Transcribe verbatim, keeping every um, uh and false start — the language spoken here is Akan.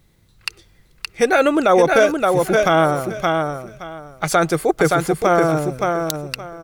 Henanom na wɔpɛ fufu paa. Asantefo pɛ fufu paa.